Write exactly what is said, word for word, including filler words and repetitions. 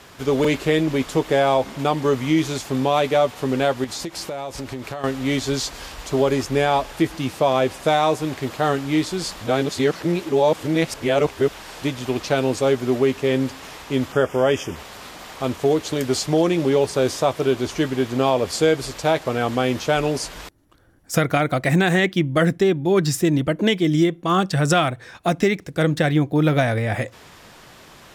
Over the weekend we took our number of users from MyGov from an average six thousand concurrent users to what is now fifty-five thousand concurrent users. Digital channels over the weekend in preparation. Unfortunately, this morning we also suffered a distributed denial of service attack on our main channels. सरकार का कहना है कि बढ़ते बोझ से निपटने के लिए पाँच हज़ार अतिरिक्त कर्मचारियों को लगाया गया है.